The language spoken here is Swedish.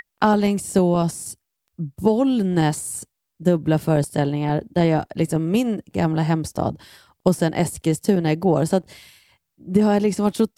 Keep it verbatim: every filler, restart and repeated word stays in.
Alingsås, Bollnäs dubbla föreställningar där jag liksom min gamla hemstad och sen Eskilstuna igår. Så att det har liksom varit så